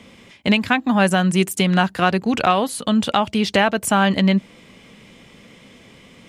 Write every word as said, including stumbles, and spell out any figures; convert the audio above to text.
In den Krankenhäusern sieht es demnach gerade gut aus und auch die Sterbezahlen in den